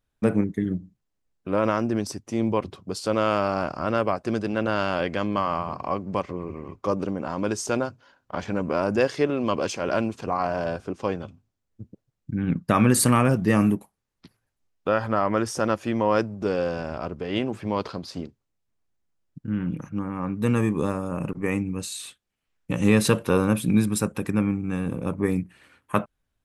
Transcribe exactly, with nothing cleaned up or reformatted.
عندك من كام؟ لا انا عندي من ستين برضو، بس انا انا بعتمد ان انا اجمع اكبر قدر من اعمال السنة عشان ابقى داخل ما بقاش قلقان في الع... في الفاينل. مم. تعمل السنة على قد ايه عندكم؟ لا احنا اعمال السنة في مواد آه، أربعين وفي مواد خمسين. مم. احنا عندنا بيبقى أربعين بس. يعني هي ثابتة، نفس النسبة ثابتة كده من آه، أربعين حتى.